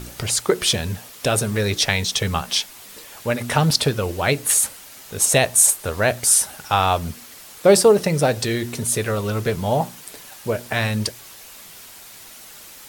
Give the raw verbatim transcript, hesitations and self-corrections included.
prescription doesn't really change too much. When it comes to the weights, the sets, the reps, um, those sort of things I do consider a little bit more. And